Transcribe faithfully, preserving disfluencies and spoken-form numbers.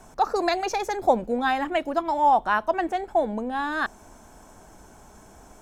ก็คือแม่งไม่ใช่เส้นผมกูไงแล้วทำไมกูต้องเอาออกอ่ะก็มันเส้นผมมึงอ่ะ